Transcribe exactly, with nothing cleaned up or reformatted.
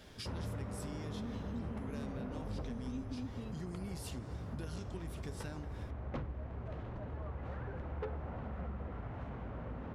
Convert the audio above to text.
As freguesias, o programa Novos Caminhos e o início da requalificação